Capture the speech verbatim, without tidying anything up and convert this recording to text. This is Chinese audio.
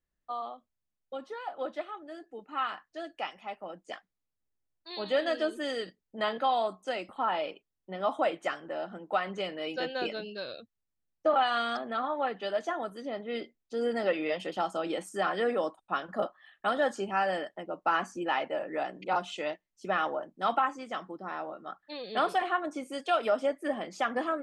哦，我觉得，我觉得他们就是不怕，就是敢开口讲。嗯、我觉得那就是能够最快能够会讲的很关键的一个点。真的，真的。对啊，然后我也觉得，像我之前去就是那个语言学校的时候也是啊，就是有团课，然后就其他的那个巴西来的人要学西班牙文，然后巴西讲葡萄牙文嘛，嗯嗯，然后所以他们其实就有些字很像，可是他们